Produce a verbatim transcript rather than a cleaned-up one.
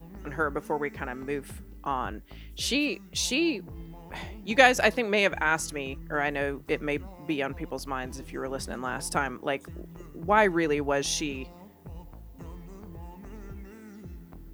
on her before we kind of move on. She, she, you guys, I think may have asked me, or I know it may be on people's minds if you were listening last time, like, why really was she